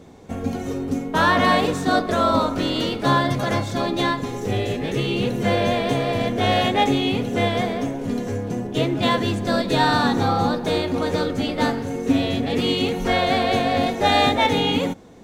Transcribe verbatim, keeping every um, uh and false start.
Paraíso tropical para soñar, Tenerife, Tenerife. Quien te ha visto ya no te puede olvidar, Tenerife, Tenerife.